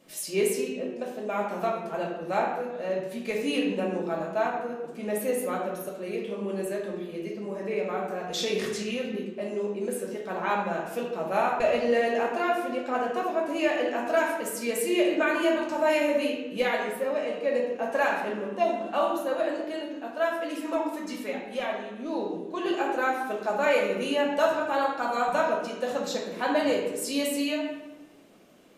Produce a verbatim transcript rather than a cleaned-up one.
السياسي تمثل معناتها ضغط على القضاة في كثير من المغالطات في مساس معناتها باستقلاليتهم ونزاهتهم وحياديتهم، وهذا معناتها شيء خطير لانه يمس الثقه العامه في القضاء. الاطراف اللي قاعده تضغط هي الاطراف السياسيه المعنيه بالقضايا هذه، يعني سواء كانت الاطراف المتهمه او سواء كانت الاطراف اللي في موقف الدفاع، يعني اليوم كل الاطراف في القضايا هذه تضغط على القضاء ضغط يتخذ شكل حملات سياسيه